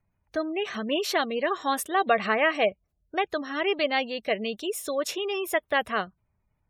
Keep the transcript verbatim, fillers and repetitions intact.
तुमने हमेशा मेरा हौसला बढ़ाया है। मैं तुम्हारे बिना ये करने की सोच ही नहीं सकता था।